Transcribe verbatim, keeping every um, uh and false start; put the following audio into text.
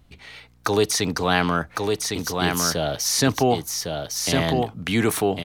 glitz and glamour, glitz and glamour. It's uh, simple, it's uh, simple, and beautiful.